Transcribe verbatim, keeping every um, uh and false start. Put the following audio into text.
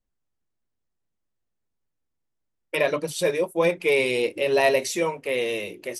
Mira, lo que sucedió fue que en la elección que, que